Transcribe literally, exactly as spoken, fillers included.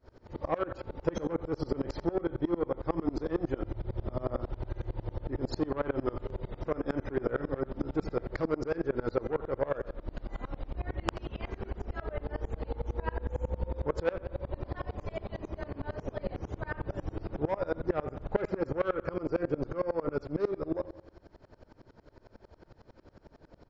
art, take a look. This is an exploded view of a Cummins engine. Uh, you can see right in the front entry there, or just a Cummins engine as a work of art. What's that? Well, uh, yeah, the question is where do Cummins engines go, and it's made.